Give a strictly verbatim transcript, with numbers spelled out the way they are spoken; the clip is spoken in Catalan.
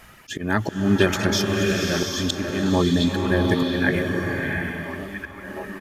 Funcionà com un dels ressorts del llavors incipient moviment obrer de Copenhaguen.